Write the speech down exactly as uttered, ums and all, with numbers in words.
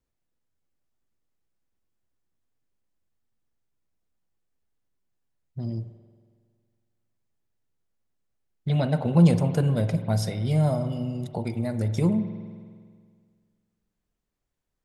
Ừ. Nhưng mà nó cũng có nhiều thông tin về các họa sĩ ờ, của Việt Nam đời trước.